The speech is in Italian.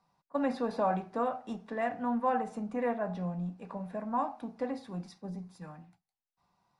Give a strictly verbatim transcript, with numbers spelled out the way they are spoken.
Come suo solito, Hitler non volle sentire ragioni e confermò tutte le sue disposizioni.